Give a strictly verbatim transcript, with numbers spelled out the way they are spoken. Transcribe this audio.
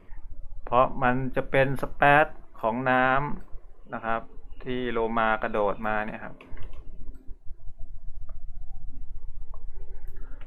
เพราะมันจะเป็นสเปซของน้ำนะครับที่โลมากระโดดมาเนี่ยครับ